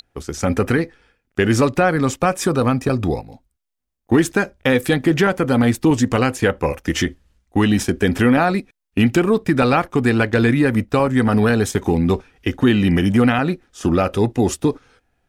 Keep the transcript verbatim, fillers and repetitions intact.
sessantatré per esaltare lo spazio davanti al Duomo. Questa è fiancheggiata da maestosi palazzi a portici, quelli settentrionali interrotti dall'arco della Galleria Vittorio Emanuele secondo e quelli meridionali, sul lato opposto,